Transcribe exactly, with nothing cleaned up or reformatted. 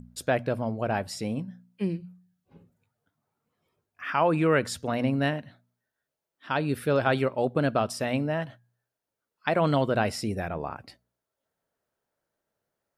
perspective on what I've seen, mm. how you're explaining that, how you feel, how you're open about saying that, I don't know that I see that a lot.